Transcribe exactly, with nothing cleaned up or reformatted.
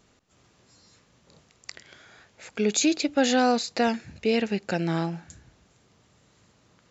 включите пожалуйста первый канал